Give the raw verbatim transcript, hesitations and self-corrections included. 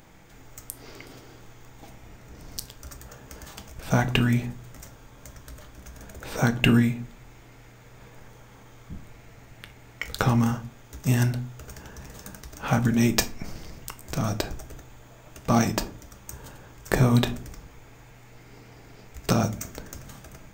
factory, factory, comma, in, hibernate, dot, byte, code, dot,